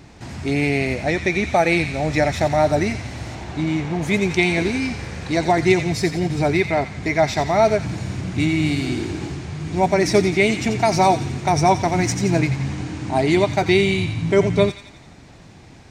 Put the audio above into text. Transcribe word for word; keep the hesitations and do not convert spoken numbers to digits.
E aí eu peguei e parei onde era a chamada ali e não vi ninguém ali e aguardei alguns segundos ali para pegar a chamada e não apareceu ninguém e tinha um casal, um casal que estava na esquina ali. Aí eu acabei perguntando